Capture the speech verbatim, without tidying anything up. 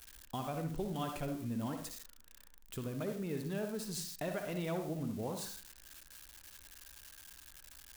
I've had them pull my coat in the night till they made me as nervous as ever any old woman was.